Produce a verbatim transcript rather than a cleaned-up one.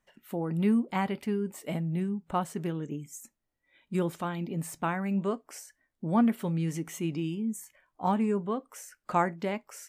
for new attitudes and new possibilities. You'll find inspiring books, wonderful music C Ds, audiobooks, card decks,